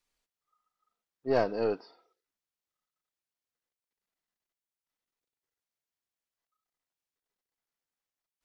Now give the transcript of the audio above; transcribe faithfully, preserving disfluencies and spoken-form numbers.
Yani evet.